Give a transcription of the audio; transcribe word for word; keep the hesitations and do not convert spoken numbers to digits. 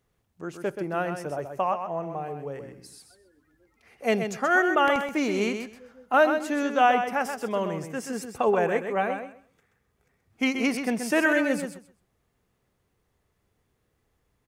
Verse fifty-nine said, I thought on my ways, and turned my feet unto thy testimonies. This is poetic, right? He, he's considering his